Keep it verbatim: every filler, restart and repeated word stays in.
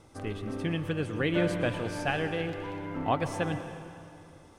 Stations, tune in for this radio special Saturday, August seventh.